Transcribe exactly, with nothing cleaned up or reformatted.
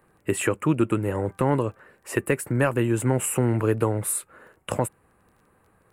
et surtout de donner à entendre ces textes merveilleusement sombres et denses, trans